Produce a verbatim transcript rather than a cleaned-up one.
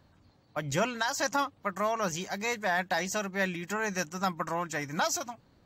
और झुल नस इथों पेट्रोल असी अगे भैन ढाई सौ रुपया लीटर देते तो पेट्रोल चाहिए नस इथों।